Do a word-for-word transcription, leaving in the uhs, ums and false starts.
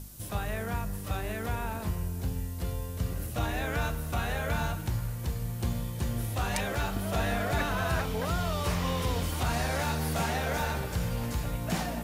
Fire up, fire up. Fire up, fire up. Fire up, fire up. Whoa. Fire up, fire up.